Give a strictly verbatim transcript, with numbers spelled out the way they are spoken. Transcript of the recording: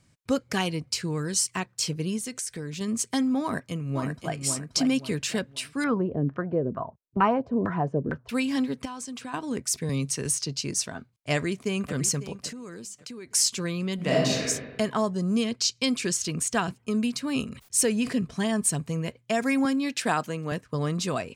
Book guided tours, activities, excursions, and more in one place, in one place to make your trip truly unforgettable. Viator has over three hundred thousand travel experiences to choose from. Everything from Everything simple tours to extreme adventures and all the niche, interesting stuff in between. So you can plan something that everyone you're traveling with will enjoy.